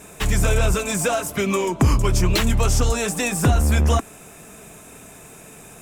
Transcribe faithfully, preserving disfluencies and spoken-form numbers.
Завязанный за спину. Почему не пошел я здесь засветло?